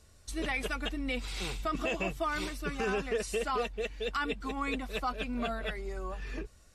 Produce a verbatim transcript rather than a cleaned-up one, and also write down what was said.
Today, snakka to Nick from Farmers Royale. I'm going to fucking murder you.